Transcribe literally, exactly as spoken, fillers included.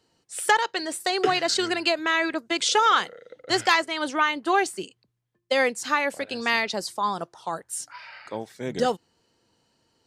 set up in the same way that she was going to get married with Big Sean. This guy's name was Ryan Dorsey. Their entire freaking marriage has fallen apart. Go figure. Div-